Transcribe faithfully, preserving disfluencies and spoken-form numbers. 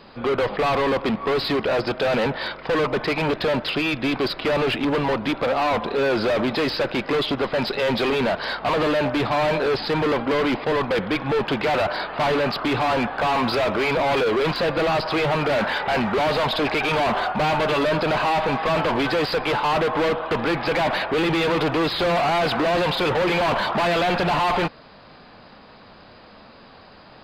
Good of flower roll up in pursuit as the turn in, followed by taking the turn three deep is Kianush. Even more deeper out is uh, Vijay Saki, close to the fence Angelina. Another length behind is Symbol of Glory, followed by Big Move Together. Five lengths behind comes uh, Green Olive. Inside the last three hundred, and Blossom still kicking on by about a length and a half in front of Vijay Saki. Hard at work to bridge the gap. Will he be able to do so as Blossom still holding on by a length and a half in